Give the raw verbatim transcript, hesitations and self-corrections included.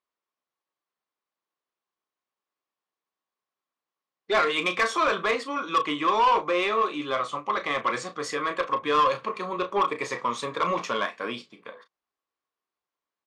Claro, y en el caso del béisbol, lo que yo veo y la razón por la que me parece especialmente apropiado es porque es un deporte que se concentra mucho en la estadística.